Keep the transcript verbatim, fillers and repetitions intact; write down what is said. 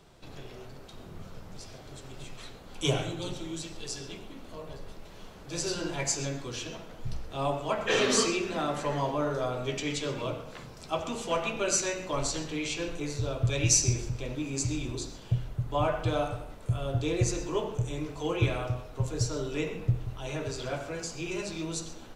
those mixtures? Yeah. Are you going to use it as a liquid or as a This is an excellent question. Uh, what we have seen uh, from our uh, literature work, up to forty percent concentration is uh, very safe, can be easily used. But uh, uh, there is a group in Korea, Professor Lin, I have his reference, he has used